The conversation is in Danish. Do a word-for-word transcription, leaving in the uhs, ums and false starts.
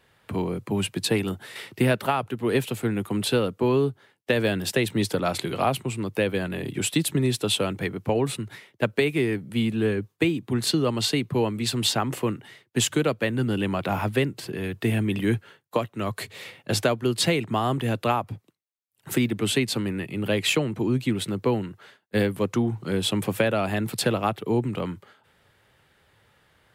på, på hospitalet. Det her drab, det blev efterfølgende kommenteret af både daværende statsminister Lars Løkke Rasmussen og daværende justitsminister Søren Pape Poulsen, der begge ville bede politiet om at se på, om vi som samfund beskytter bandemedlemmer, der har vendt øh, det her miljø godt nok. Altså, der er jo blevet talt meget om det her drab, fordi det blev set som en, en reaktion på udgivelsen af bogen, øh, hvor du øh, som forfatter og han fortæller ret åbent om,